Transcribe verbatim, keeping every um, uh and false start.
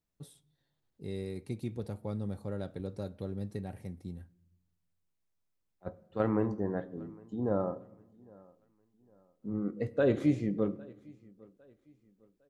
Eh, ¿qué equipo está jugando mejor a la pelota actualmente en Argentina? Actualmente en Argentina mm, está difícil porque